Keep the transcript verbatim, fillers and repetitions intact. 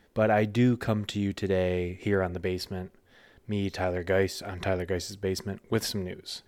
But I do come to you today here on The Basement, me, Tyler Geiss, on Tyler Geiss's Basement, with some news.